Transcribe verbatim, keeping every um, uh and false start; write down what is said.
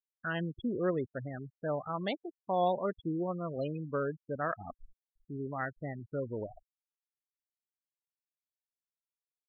I'm too early for him, so I'll make a call or two on the lame birds that are up, he remarked, and drove away.